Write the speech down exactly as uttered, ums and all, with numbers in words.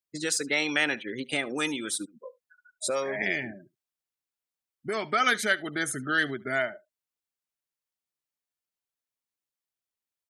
He's just a game manager. He can't win you a Super Bowl. So, man. Bill Belichick would disagree with that.